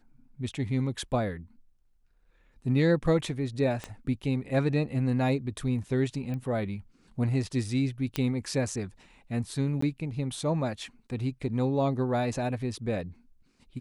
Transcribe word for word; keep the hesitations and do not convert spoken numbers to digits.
Mister Hume expired. The near approach of his death became evident in the night between Thursday and Friday, when his disease became excessive, and soon weakened him so much that he could no longer rise out of his bed. He